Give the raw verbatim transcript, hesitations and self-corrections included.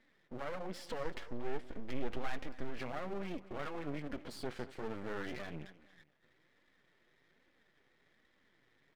why don't we start with the Atlantic Division? Why don't we, why don't we leave the Pacific for the very end?